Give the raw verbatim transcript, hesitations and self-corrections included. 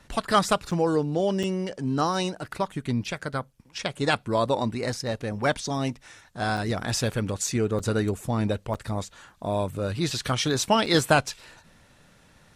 Podcast up tomorrow morning, nine o'clock. You can check it up. Check it up, rather, on the S A F M website. Uh, yeah, s a f m dot co dot z a. You'll find that podcast of uh, his discussion. As far as that